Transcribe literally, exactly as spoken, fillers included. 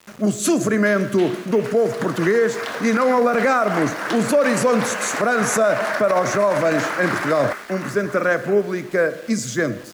o sofrimento do povo português e não alargarmos os horizontes de esperança para os jovens em Portugal. Um Presidente da República exigente.